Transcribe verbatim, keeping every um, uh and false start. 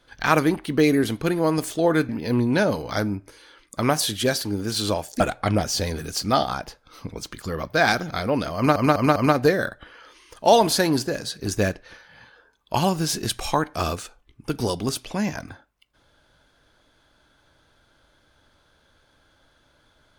out of incubators and putting them on the floor to, I mean, no, I'm, I'm not suggesting that this is all, but I'm not saying that it's not. Let's be clear about that. I don't know. I'm not, I'm not, I'm not, I'm not there. All I'm saying is this, is that all of this is part of the globalist plan.